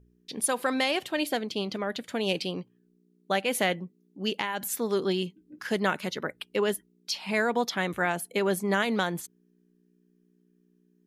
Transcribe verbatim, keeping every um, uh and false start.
So from May of twenty seventeen to March of twenty eighteen, like I said, we absolutely could not catch a break. It was a terrible time for us. It was nine months.